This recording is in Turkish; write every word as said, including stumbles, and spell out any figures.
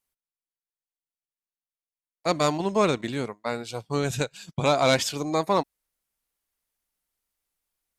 Ha, ben bunu bu arada biliyorum. Ben Japonya'da para araştırdığımdan falan